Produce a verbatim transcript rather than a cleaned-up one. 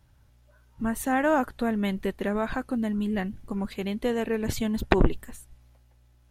Massaro actualmente trabaja con el Milan como gerente de relaciones públicas.